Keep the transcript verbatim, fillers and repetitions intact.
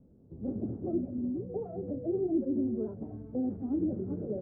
With explosions or an alien invasion of Earth or a zombie apocalypse.